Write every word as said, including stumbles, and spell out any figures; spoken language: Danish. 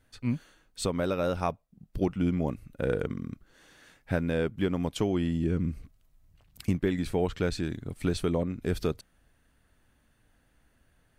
mm. som allerede har brudt lydmuren. Øhm, han øh, bliver nummer to i, øh, i en belgisk forårsklasse, Flesh Wallonne, efter